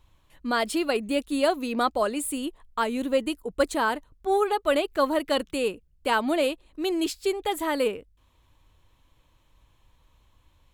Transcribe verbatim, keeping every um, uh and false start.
माझी वैद्यकीय विमा पॉलिसी आयुर्वेदिक उपचार पूर्णपणे कव्हर करतेय, त्यामुळे मी निश्चिंत झालेय.